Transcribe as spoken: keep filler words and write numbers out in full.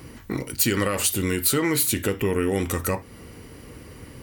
те нравственные ценности, которые он как